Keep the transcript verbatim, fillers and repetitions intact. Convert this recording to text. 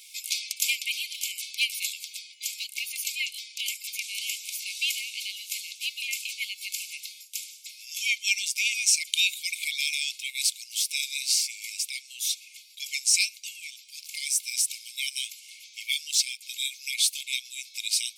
Comenzando el podcast de esta mañana y vamos a tener una historia muy interesante.